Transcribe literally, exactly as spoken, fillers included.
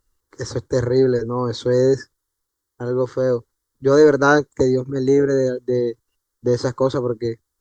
Eso es terrible, no, eso es algo feo. Yo de verdad que Dios me libre de, de, de esas cosas porque